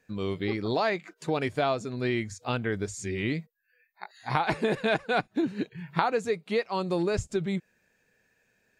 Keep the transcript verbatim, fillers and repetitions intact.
movie, like twenty thousand Leagues Under the Sea. How, how does it get on the list to be